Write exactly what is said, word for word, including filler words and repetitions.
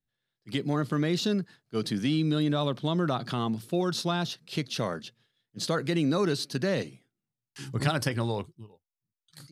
To get more information, go to the million dollar plumber dot com forward slash kick charge and start getting noticed today. We're kind of taking a little, little